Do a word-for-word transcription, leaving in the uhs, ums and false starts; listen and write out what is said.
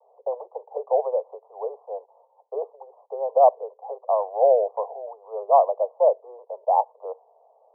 and we can take over that situation if we stand up and take our role for who we really are. Like I said, being ambassadors.